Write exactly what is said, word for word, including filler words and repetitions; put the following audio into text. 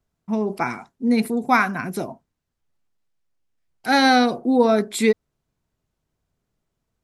然后把那幅画拿走。呃，我觉